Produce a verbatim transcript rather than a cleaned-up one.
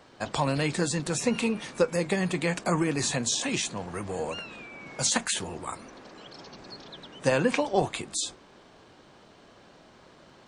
pollinators into thinking that they're going to get a really sensational reward, a sexual one. They're little orchids.